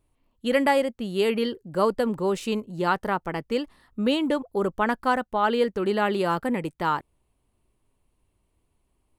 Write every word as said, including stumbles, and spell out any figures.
இரண்டாயிரத்தி ஏழில் கௌதம் கோஷின் யாத்ரா படத்தில் மீண்டும் ஒரு பணக்கார பாலியல் தொழிலாளியாக நடித்தார்.